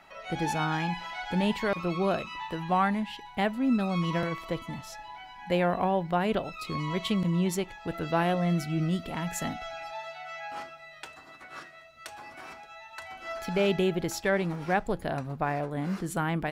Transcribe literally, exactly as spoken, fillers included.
The design, the nature of the wood, the varnish, every millimeter of thickness. They are all vital to enriching the music with the violin's unique accent. Today, David is starting a replica of a violin designed by